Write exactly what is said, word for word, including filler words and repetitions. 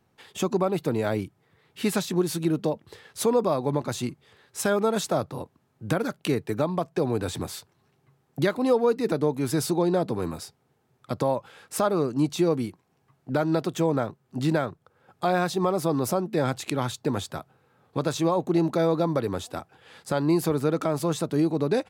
職場の人に会い、久しぶりすぎるとその場はごまかし、さよならした後誰だっけって頑張って思い出します。逆に覚えていた同級生すごいなと思います。あと去る日曜日、旦那と長男次男綾橋マラソンの さんてんはちキロ走ってました。私は送り迎えを頑張りました。さんにんそれぞれ完走したということで